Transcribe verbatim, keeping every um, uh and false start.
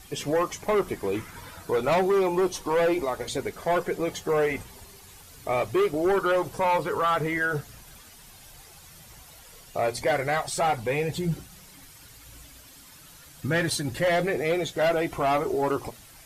This works perfectly. Well, no room looks great. Like I said, the carpet looks great. Uh, big wardrobe closet right here. Uh, it's got an outside vanity, medicine cabinet, and it's got a private water